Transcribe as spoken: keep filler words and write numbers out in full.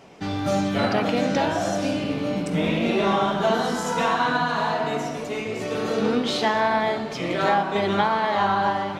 But I can just see on the sky, this taste of moonshine, teardrop in my eye.